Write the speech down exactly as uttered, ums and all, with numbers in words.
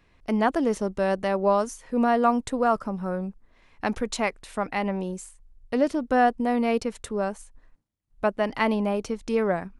Another little bird there was, whom I longed to welcome home, and protect from enemies, a little bird no native to us, but than any native dearer.